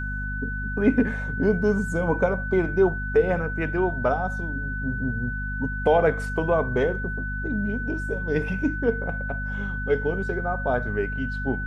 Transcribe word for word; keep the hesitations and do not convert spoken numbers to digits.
Meu Deus do céu, o cara perdeu perna, perdeu o braço, o, o, o tórax todo aberto. Meu Deus do céu, velho. Mas quando chega na parte, velho, que tipo.